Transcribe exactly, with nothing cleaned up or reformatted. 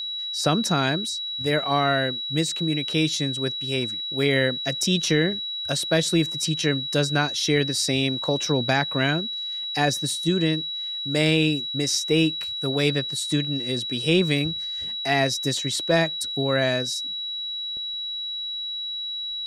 Sometimes there are miscommunications with behavior where a teacher, especially if the teacher does not share the same cultural background as the student, may mistake the way that the student is behaving as disrespect or as